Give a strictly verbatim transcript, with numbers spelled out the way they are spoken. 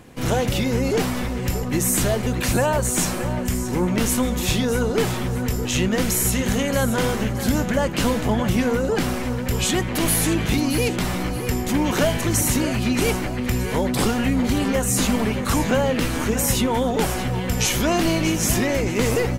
Draguer les salles de classe aux maisons de vieux. J'ai même serré la main de deux blacks en banlieue. J'ai tout subi pour être ici. Entre l'humiliation, les coups bas, les pressions, je veux l'Élysée.